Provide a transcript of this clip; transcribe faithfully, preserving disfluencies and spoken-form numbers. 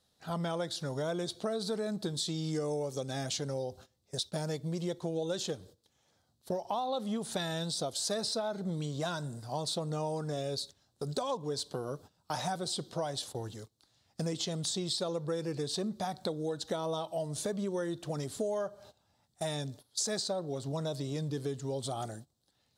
I'm Alex Nogales, President and C E O of the National Hispanic Media Coalition. For all of you fans of Cesar Millan, also known as the Dog Whisperer, I have a surprise for you. N H M C celebrated its Impact Awards Gala on February twenty-fourth, and Cesar was one of the individuals honored.